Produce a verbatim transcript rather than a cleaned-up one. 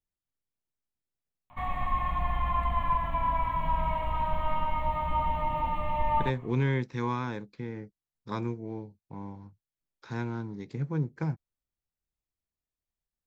그래, 오늘 대화 이렇게 나누고, 어, 다양한 얘기 해보니까